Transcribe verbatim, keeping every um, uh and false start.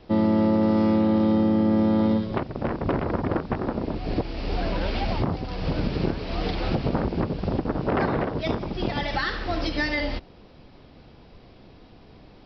Jetzt ziehen alle wach und Sie können